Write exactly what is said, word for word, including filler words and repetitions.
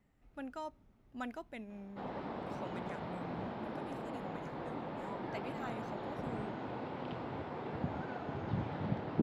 มันก็มันก็เป็นของมันอย่างหนึ่งมันก็มีข้อดีของมันอย่างหนึ่งแต่ที่ไทยเขาก็คือ